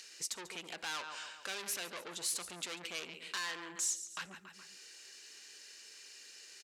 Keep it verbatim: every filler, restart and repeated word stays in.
is talking about going sober or just stopping drinking, and I'm, I'm